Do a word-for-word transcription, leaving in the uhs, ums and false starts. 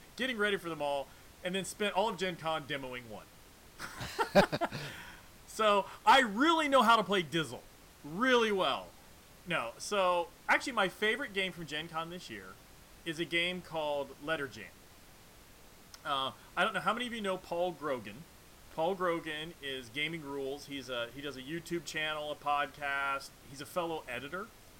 getting ready for them all, and then spent all of Gen Con demoing one. So I really know how to play Dizzle really well. No, so actually my favorite game from Gen Con this year is a game called Letter Jam. Uh, I don't know how many of you know Paul Grogan. Paul Grogan is Gaming Rules. He's a he does a YouTube channel, a podcast. He's a fellow editor.